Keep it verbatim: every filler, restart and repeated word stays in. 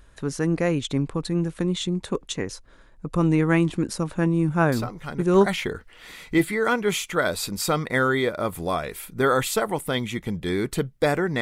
was engaged in putting the finishing touches upon the arrangements of her new home. Some kind of all... pressure. If you're under stress in some area of life, there are several things you can do to better